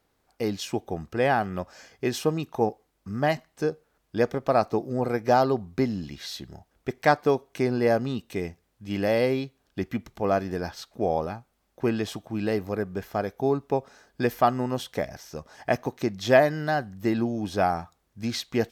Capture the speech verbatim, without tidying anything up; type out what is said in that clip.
è il suo compleanno e il suo amico Matt le ha preparato un regalo bellissimo. Peccato che le amiche di lei, le più popolari della scuola, quelle su cui lei vorrebbe fare colpo, le fanno uno scherzo. Ecco che Jenna, delusa, dispiaciuta,